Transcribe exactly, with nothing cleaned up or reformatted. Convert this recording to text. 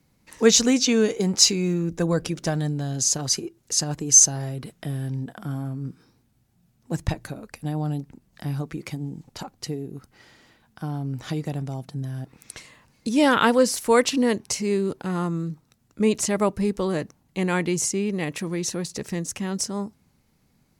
Which leads you into the work you've done in the south, southeast side and um, with Petcoke. And I wanted, I hope you can talk to um, how you got involved in that. Yeah, I was fortunate to um, meet several people at N R D C, Natural Resource Defense Council,